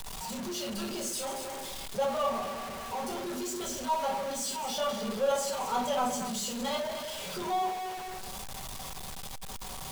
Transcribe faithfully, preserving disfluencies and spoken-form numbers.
Du coup, j'ai deux questions. D'abord, en tant que vice-président de la commission en charge des relations interinstitutionnelles, comment